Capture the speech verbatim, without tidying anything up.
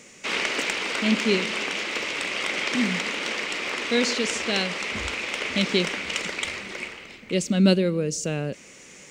Thank you. First, just, uh, thank you. Yes, my mother was uh,